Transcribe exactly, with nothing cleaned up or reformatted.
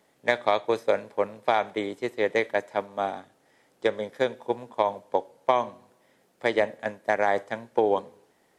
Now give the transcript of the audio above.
และขอกุศลผลความดีที่เธอได้กระทำมาจะเป็นเครื่องคุ้มครองปกป้องพยันอันตรายทั้งปวง